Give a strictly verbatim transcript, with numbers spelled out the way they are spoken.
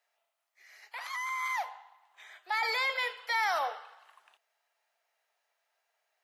My lemon fell.